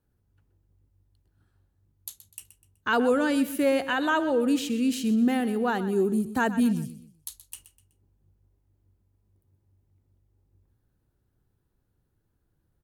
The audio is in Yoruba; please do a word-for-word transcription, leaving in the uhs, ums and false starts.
Àwòrán ife aláwọ̀ oríṣiríṣi mẹ́rin wà ní orí tábìlì.